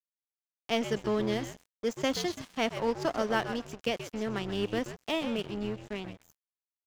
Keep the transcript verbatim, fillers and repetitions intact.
As a bonus, the sessions have also allowed me to get to know my neighbors and make new friends.